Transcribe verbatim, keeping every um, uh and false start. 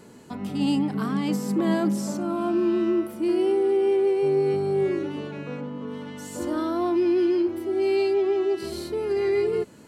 Walking, I smelled something.